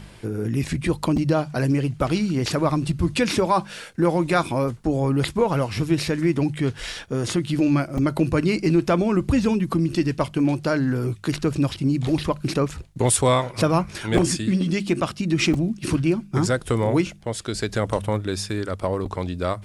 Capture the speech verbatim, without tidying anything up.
euh, les futurs candidats à la mairie de Paris et savoir un petit peu quel sera le regard euh, pour le sport. Alors je vais saluer donc euh, ceux qui vont m'accompagner et notamment le président du comité départemental euh, Christophe Nortini. Bonsoir Christophe. Bonsoir. Ça va? Merci. Donc, une idée qui est partie de chez vous, il faut le dire. Hein? Exactement. Oui. Je pense que c'était important de laisser la parole aux candidats